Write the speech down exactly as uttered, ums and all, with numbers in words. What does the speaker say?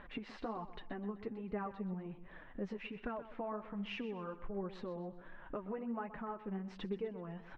She stopped and looked at me doubtingly, as if she felt far from sure, poor soul, of winning my confidence to begin with.